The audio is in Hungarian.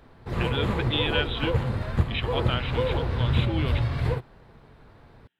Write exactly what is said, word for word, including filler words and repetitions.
előbb érezzük, és a hatása is sokkal súlyos.